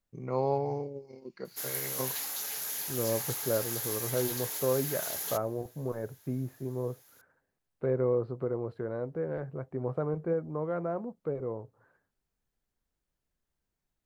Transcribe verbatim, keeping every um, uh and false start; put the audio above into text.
No, qué feo. No, pues claro, nosotros la vimos todo y ya estábamos muertísimos, pero súper emocionante. eh. Lastimosamente no ganamos, pero